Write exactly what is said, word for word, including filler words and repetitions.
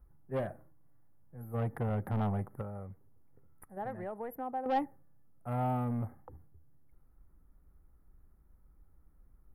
Yeah. It was like uh, kind of like the... Is that a real voicemail, by the way? Um...